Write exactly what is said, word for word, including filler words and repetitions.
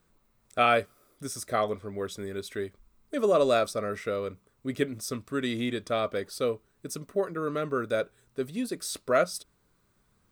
Hi, this is Colin from Worst in the Industry. We have a lot of laughs on our show, and we get into some pretty heated topics, so it's important to remember that the views expressed